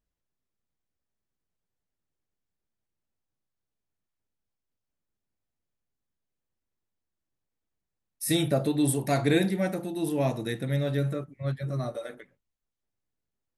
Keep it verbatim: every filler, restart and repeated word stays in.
Sim, tá todo zo- tá grande, mas tá todo zoado. Daí também não adianta, não adianta nada, né, cara?